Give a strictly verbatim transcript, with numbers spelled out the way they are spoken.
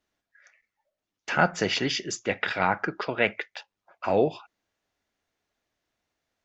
Tatsächlich ist der Krake korrekt, auch